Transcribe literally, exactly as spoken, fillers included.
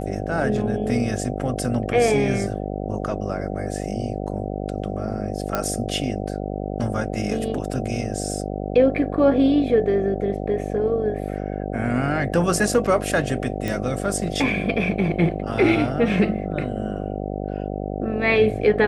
Verdade, né? Tem esse ponto, você não É, precisa. O vocabulário é mais rico, tudo mais, faz sentido. Não vai ter erro de e português. eu que corrijo das outras pessoas. Ah, então você é seu próprio chat G P T, agora faz sentido. Ah, Mas eu